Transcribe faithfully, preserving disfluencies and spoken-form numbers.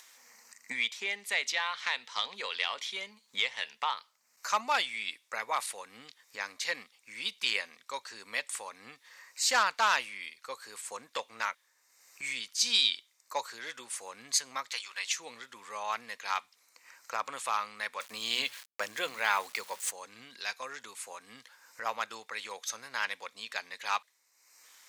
雨天在家和朋友聊天也很棒คำว่า雨แปลว่าฝนอย่างเช่น雨点ก็คือเม็ดฝน下大雨ก็คือฝนตกหนัก雨季ก็คือฤดูฝนซึ่งมักจะอยู่ในช่วงฤดูร้อนนะครับกลับมาฟังในบทนี้เป็นเรื่องราวเกี่ยวกับฝนและก็ฤดูฝนเรามาดูประโยคสนทนาในบทนี้กันนะครับ